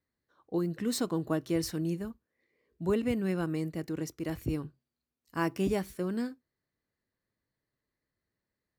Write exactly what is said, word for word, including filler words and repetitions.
o incluso con cualquier sonido, vuelve nuevamente a tu respiración, a aquella zona